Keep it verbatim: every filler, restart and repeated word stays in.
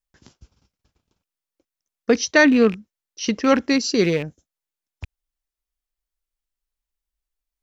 почтальон четвертая серия